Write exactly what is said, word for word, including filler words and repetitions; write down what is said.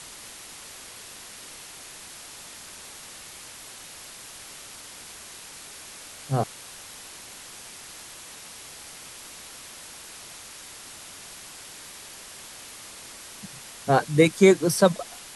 हाँ। हाँ देखिए सब